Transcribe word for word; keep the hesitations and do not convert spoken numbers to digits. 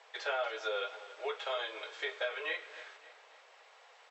Guitar is a Woodtone Fifth Avenue.